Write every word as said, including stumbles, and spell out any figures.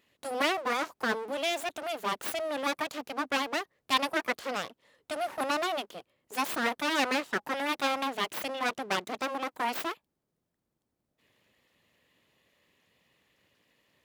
তোমাৰ বয়স কম বুলিয়ে যে তুমি ভ্যাকচিন নোলোৱাকৈ থাকিব পাৰিবা তেনেকুৱা কথা নাই। তুমি শুনা নাই নেকি যে চৰকাৰে আমাৰ সকলোৰে কাৰণে ভ্যাকচিন লোৱাটো বাধ্যতামূলক কৰিছে?